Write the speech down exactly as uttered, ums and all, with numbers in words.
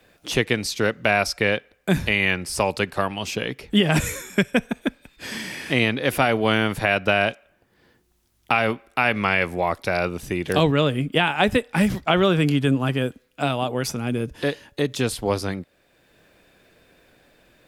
chicken strip basket and salted caramel shake. Yeah. And if I wouldn't have had that, I I might have walked out of the theater. Oh, really? Yeah, I think I I really think you didn't like it a lot worse than I did. It it just wasn't.